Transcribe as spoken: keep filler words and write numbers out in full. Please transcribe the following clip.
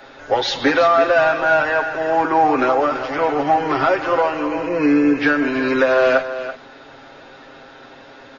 واصبر على ما يقولون واهجرهم هجرا جميلا.